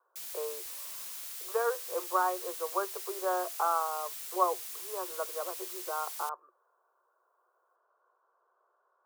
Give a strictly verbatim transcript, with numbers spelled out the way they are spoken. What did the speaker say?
a nurse, and Brian is a worship leader. Um, well, he has another job. I think he's a um,